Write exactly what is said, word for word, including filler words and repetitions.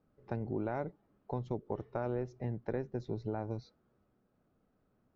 Rectangular con soportales en tres de sus lados.